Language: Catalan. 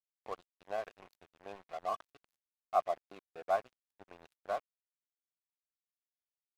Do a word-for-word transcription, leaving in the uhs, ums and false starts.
originaris en sediments anòxics a partir de varis subministrats.